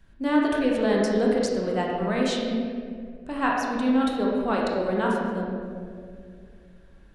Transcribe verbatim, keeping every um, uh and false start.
Now that we have learned to look at them with admiration, perhaps we do not feel quite awe enough of them.